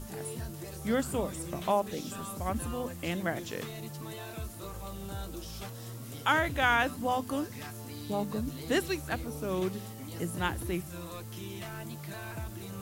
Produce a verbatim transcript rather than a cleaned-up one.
your source for all things responsible and ratchet. All right, guys, welcome. Welcome. This week's episode is not safe